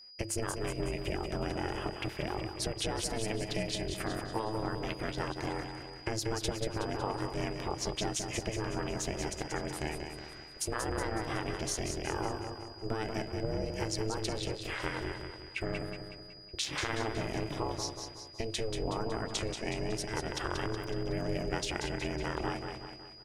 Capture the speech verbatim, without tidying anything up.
It's not making me feel the way that I hope to feel. So just an invitation for all of our makers out there. As much as we probably all have the impulse of just tipping our money and saying yes to everything. It's not a matter of having to say no, but it really, as much as you can, sort of channel the impulse into one or two things at a time and really invest your energy in that way.